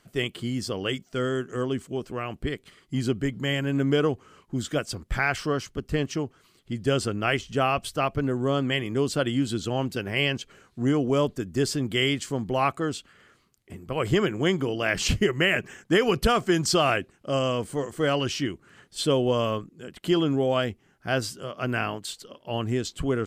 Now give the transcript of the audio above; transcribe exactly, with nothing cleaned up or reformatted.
I think he's a late third, early fourth round pick. He's a big man in the middle who's got some pass rush potential. He does a nice job stopping the run. Man, he knows how to use his arms and hands real well to disengage from blockers. And, boy, him and Wingo last year, man, they were tough inside uh, for, for L S U. So uh, Keelan Roy has uh, announced on his Twitter